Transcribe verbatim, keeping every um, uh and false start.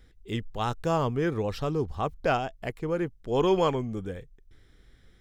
এই পাকা আমের রসালো ভাবটা একেবারে পরম আনন্দ দেয়।